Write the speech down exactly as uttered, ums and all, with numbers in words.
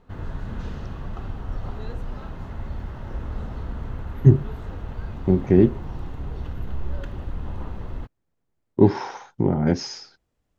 Ok. Uf, no, es.